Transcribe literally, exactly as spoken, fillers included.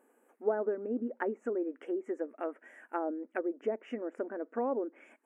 while there may be isolated cases of, of um, a rejection or some kind of problem,